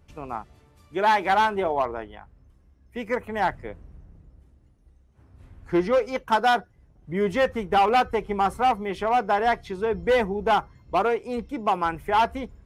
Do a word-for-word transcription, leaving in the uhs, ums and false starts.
Una. Gilai garandi ovardagan. Fikr qilyapti. کجا اینقدر بیوجت یک دولت که مصرف می شود در یک چیزای بیهوده برای اینکه به منفعت